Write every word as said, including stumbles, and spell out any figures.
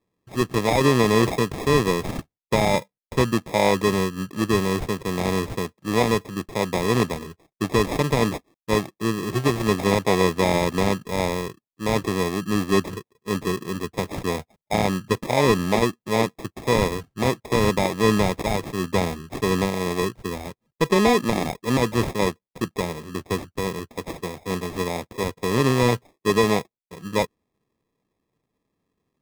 you're providing an async service that could be called in a, either an async or non-async. You don't have to be called by anybody. Because sometimes, like, he gives an example of uh, not, uh, not to move into, into, into texture. Um, the caller might want to care, might care about when that's actually done, so they might want to wait for that. But they might not. They might just, like, keep going, because apparently texture handles it all correctly anyway, so they won't let